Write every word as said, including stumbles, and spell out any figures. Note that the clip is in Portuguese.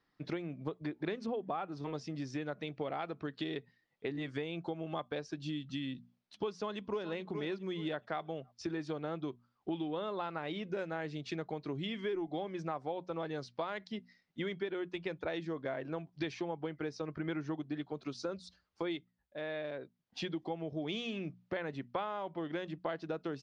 entrou em grandes roubadas, vamos assim dizer, na temporada, porque ele vem como uma peça de, de disposição ali para o elenco mesmo e acabam se lesionando o Luan lá na ida, na Argentina contra o River, o Gomes na volta no Allianz Parque e o Imperiur tem que entrar e jogar. Ele não deixou uma boa impressão no primeiro jogo dele contra o Santos, foi é, tido como ruim, perna de pau por grande parte da torcida.